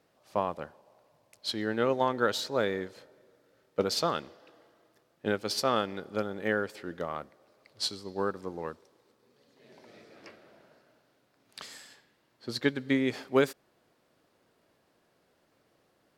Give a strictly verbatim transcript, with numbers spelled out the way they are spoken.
Father. So you're no longer a slave, but a son. And if a son, then an heir through God. This is the word of the Lord. So it's good to be with